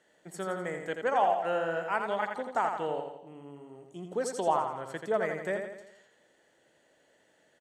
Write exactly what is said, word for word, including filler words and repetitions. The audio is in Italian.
intenzionalmente, però eh, hanno raccontato mh, in questo anno effettivamente